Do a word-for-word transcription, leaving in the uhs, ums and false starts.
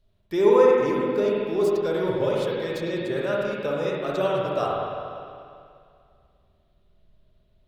તેઓએ એવું કંઈક પોસ્ટ કર્યું હોઈ શકે છે જેનાથી તમે અજાણ હતા.